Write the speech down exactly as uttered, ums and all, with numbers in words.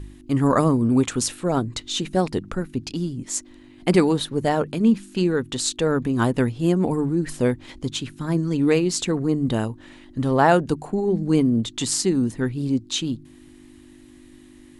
In her own, which was front, she felt at perfect ease, and it was without any fear of disturbing either him or Reuther that she finally raised her window and allowed the cool wind to soothe her heated cheek.